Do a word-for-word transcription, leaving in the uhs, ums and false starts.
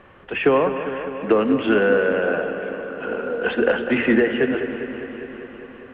Això, doncs, eh, es, es decideixen